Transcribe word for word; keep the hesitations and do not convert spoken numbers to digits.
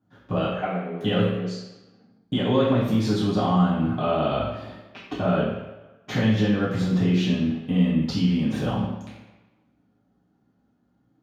But How many were you yeah, like focused? yeah, well, like my thesis was on uh, uh, transgender representation in T V and film.